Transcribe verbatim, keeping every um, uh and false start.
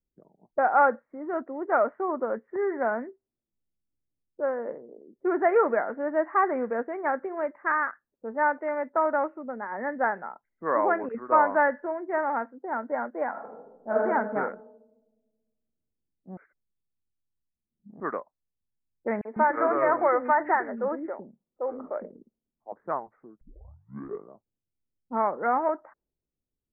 在啊，骑着独角兽的之人，对，就是在右边，所以在他的右边，所以你要定位他，首先要定位倒吊树的男人在哪。是啊，如果你放在中间的话，是这样这样这样，然后这样这样。嗯，是的。对，你放中间或者放下面都行，都可以。好像是这样。好，然后他。